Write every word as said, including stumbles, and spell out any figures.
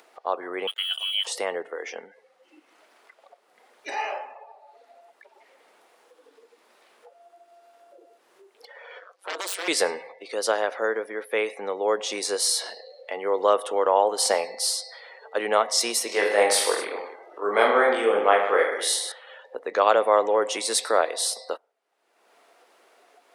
I'll be reading standard version. For this reason, because I have heard of your faith in the Lord Jesus and your love toward all the saints, I do not cease to give thanks for you, remembering you in my prayers, that the God of our Lord Jesus Christ, the